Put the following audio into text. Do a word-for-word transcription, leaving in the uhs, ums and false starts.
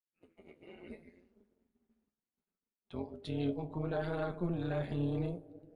تؤتي أكلها كل حين